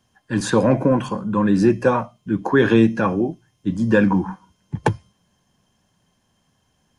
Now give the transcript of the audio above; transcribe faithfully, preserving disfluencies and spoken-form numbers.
Elle se rencontre dans les États de Querétaro et d'Hidalgo.